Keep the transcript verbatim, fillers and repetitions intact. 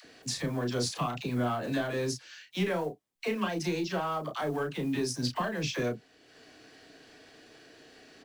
Tim were just talking about, and that is, you know, in my day job, I work in business partnership.